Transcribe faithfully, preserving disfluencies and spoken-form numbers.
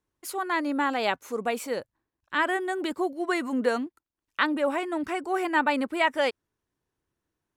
सनानि मालाया फुरबायसो आरो नों बेखौ गुबै बुंदों? आं बेवहाय नंखाय गहेना बायनो फैयाखै!